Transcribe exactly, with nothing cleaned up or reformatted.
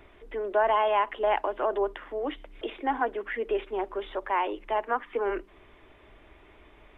darálják le az adott húst, és ne hagyjuk hűtés nélkül sokáig. Tehát maximum